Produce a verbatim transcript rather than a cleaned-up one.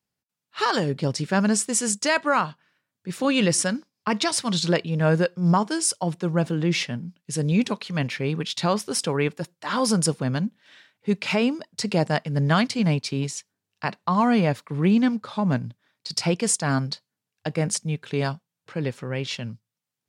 Hello, Guilty Feminists. This is Deborah. Before you listen, I just wanted to let you know that Mothers of the Revolution is a new documentary which tells the story of the thousands of women who came together in the nineteen eighties at R A F Greenham Common to take a stand against nuclear proliferation.